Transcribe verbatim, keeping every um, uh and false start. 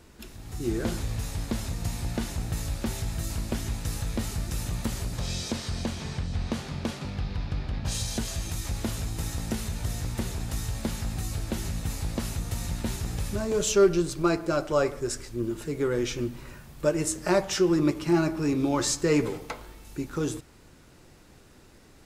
Hier. Now your surgeons might not like this configuration, but it's actually mechanically more stable because